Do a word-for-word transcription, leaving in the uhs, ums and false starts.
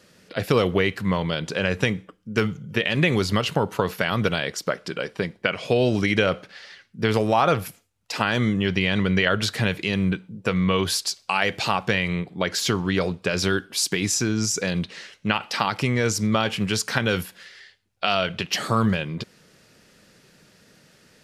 I feel, awake moment. And I think the the ending was much more profound than I expected. I think that whole lead up, there's a lot of time near the end when they are just kind of in the most eye-popping, like surreal desert spaces and not talking as much and just kind of uh, determined.